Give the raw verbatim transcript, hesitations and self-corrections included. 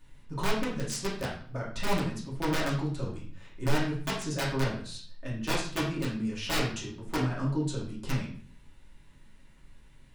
The culprit then slipped out about ten minutes before my Uncle Toby in order to fix his apparatus and just give the enemy a shot or two before my Uncle Toby came.